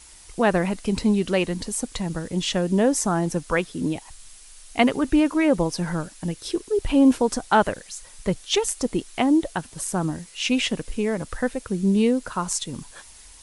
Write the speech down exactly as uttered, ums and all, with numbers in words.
Weather had continued late into September and showed no signs of breaking yet, and it would be agreeable to her and acutely painful to others that just at the end of the summer she should appear in a perfectly new costume,